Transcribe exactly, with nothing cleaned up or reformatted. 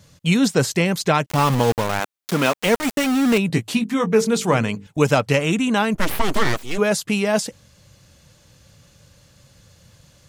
Use the Stamps dot com mobile app to mail everything you need to keep your business running with up to eighty-nine percent off U S P S